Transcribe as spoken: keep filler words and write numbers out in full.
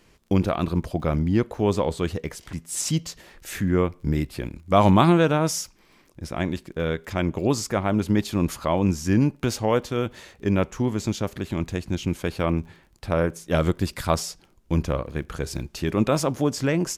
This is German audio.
unter anderem Programmierkurse, auch solche explizit für Mädchen. Warum machen wir das? Ist eigentlich äh, kein großes Geheimnis. Mädchen und Frauen sind bis heute in naturwissenschaftlichen und technischen Fächern teils ja wirklich krass unterrepräsentiert. Und das, obwohl es längst